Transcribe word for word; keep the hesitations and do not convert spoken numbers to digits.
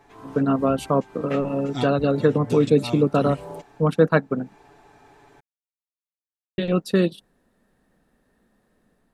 থাকবে না, বা সব আহ, যারা যাদের সাথে তোমার একদমই পরিচয় ছিল তারা একদমই তোমার সাথে থাকবে না। এই হচ্ছে